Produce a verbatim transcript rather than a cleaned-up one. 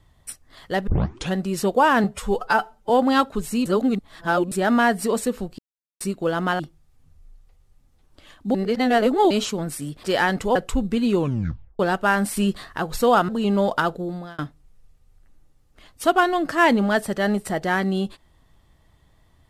la thandizo kwa anthu omwe akhudzidwa kungi amadzi osefuka dziko la Malawi. Bungwe la United Nations te anthu two billion lapansi akusowa bwino akumwa. Tsopano nkhani mwatsatanitsatani.